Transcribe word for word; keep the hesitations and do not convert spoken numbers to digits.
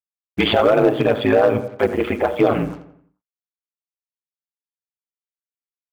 Villaverde es una ciudad en petrificación.